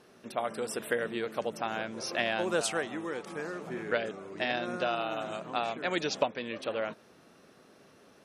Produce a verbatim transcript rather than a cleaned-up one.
And talked to us at Fairview a couple times. And, oh, that's uh, right. You were at Fairview. Right. Yeah. And uh, um, sure. and we just bump into each other on